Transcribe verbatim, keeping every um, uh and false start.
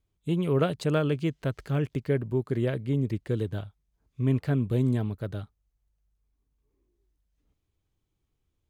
ᱤᱧ ᱚᱲᱟᱜ ᱪᱟᱞᱟᱜ ᱞᱟᱹᱜᱤᱫ ᱛᱚᱛᱠᱟᱞ ᱴᱤᱠᱤᱴ ᱵᱩᱠ ᱨᱮᱭᱟᱜᱤᱧ ᱨᱤᱠᱟᱹ ᱞᱮᱫᱟ, ᱢᱮᱱᱠᱷᱟᱱ ᱵᱟᱹᱧ ᱧᱟᱢ ᱟᱠᱟᱫᱟ ᱾